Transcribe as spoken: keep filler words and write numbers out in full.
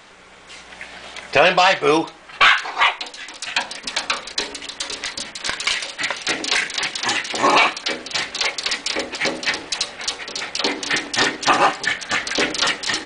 Tell him bye, Boo.